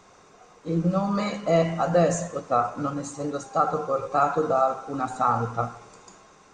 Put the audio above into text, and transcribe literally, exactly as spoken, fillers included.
Il nome è adespota, non essendo stato portato da alcuna santa.